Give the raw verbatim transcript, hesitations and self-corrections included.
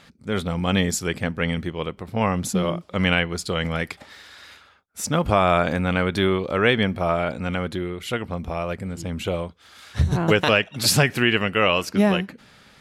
there's no money, so they can't bring in people to perform. So, mm-hmm. I mean, I was doing like Snowpaw, and then I would do Arabian Paw, and then I would do Sugar Plum Paw, like in the same show, oh. with like just like three different girls. Cause yeah. like